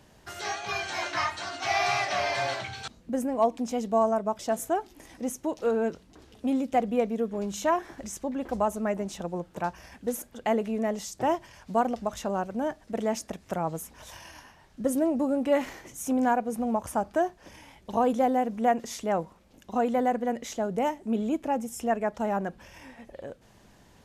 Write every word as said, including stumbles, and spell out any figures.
Біздің алтын чәч балалар бақшасы милли тәрбие беру бойынша республика база майданчығы болып тұра. Біз әлігі юнәлішті барлық бақшаларыны бірләштіріп тұрабыз. Біздің бүгінгі семинарыбыздың мақсаты ғаиләләр белән эшләү. Ғаиләләр белән эшләүдә милли традицияләргә таянып